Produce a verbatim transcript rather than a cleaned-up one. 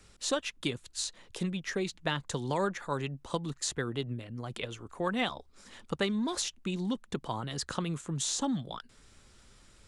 Such gifts can be traced back to large-hearted, public-spirited men like Ezra Cornell, but they must be looked upon as coming from someone.